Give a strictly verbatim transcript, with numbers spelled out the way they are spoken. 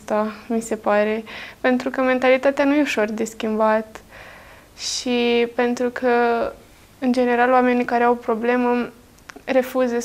Da, mi se pare. Pentru că mentalitatea nu e ușor de schimbat și pentru că, în general, oamenii care au o problemă refuză